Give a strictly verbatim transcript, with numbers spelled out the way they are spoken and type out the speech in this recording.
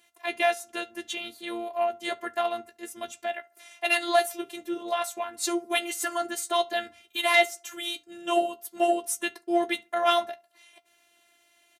I guess that the chain heal or the upper talent is much better. And then let's look into the last one. So when you summon this totem, it has three node modes that orbit around it.